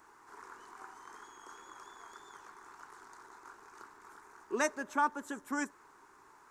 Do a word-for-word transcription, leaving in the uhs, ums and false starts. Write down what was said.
Let the trumpets of truth